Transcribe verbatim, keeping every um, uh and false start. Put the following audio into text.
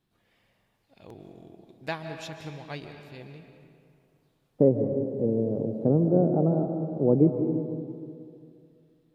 او دعم بشكل معين، فاهمني؟ فاهم. آه، والكلام ده انا واجهته